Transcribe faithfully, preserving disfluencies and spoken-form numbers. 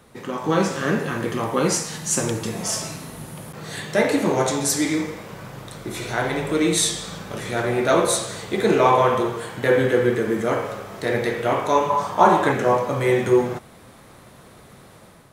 clockwise and anti-clockwise simultaneously. Thank you for watching this video. If you have any queries or if you have any doubts, you can log on to w w w dot tenetech dot com or you can drop a mail to